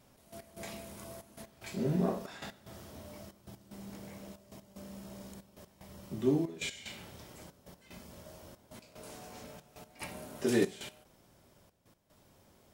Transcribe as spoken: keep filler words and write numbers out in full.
Uma, duas, três.